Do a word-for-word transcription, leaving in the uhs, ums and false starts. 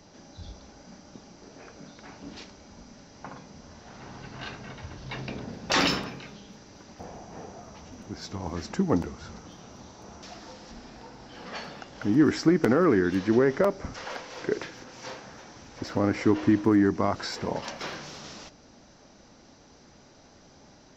This stall has two windows. You were sleeping earlier. Did you wake up? Good. Just want to show people your box stall.